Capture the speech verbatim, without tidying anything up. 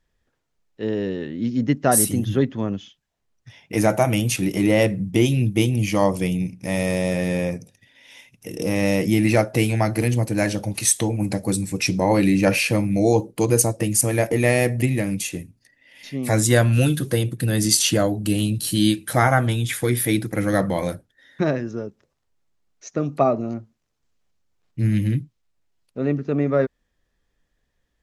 É, e, e detalhe, ele tem Sim. dezoito anos. Exatamente, ele ele é bem, bem jovem, é, é, e ele já tem uma grande maturidade, já conquistou muita coisa no futebol, ele já chamou toda essa atenção, ele, é- ele é brilhante. Sim. Fazia muito tempo que não existia alguém que claramente foi feito para jogar bola. É, exato. Estampado, né? Uhum. Eu lembro também, vai,